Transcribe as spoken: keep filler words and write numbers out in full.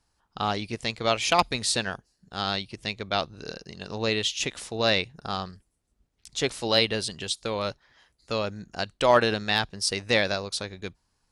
Uh, you could think about a shopping center. Uh, you could think about the you know the latest Chick-fil-A. Um, Chick-fil-A doesn't just throw a throw a, a dart at a map and say, there, that looks like a good